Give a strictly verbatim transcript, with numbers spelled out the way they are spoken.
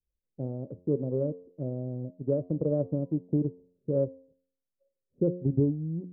Uh, ještě jedna věc, uh, udělal jsem pro vás nějaký kurz šest videí,